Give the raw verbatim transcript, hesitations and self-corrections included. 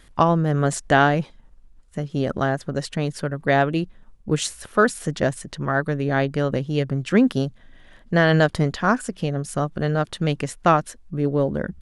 "All men must die," said he at last, with a strange sort of gravity, which first suggested to Margaret the idea that he had been drinking, not enough to intoxicate himself, but enough to make his thoughts bewildered.